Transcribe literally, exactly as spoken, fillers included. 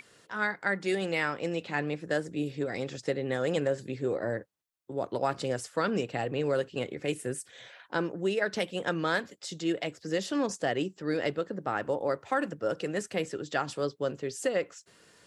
are, are doing now in the Academy, for those of you who are interested in knowing, and those of you who are watching us from the Academy, we're looking at your faces. Um, we are taking a month to do expositional study through a book of the Bible or part of the book. In this case, it was Joshua's one through six.